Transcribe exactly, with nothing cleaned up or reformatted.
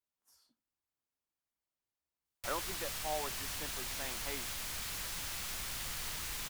I don't think that Paul was just simply saying, hey,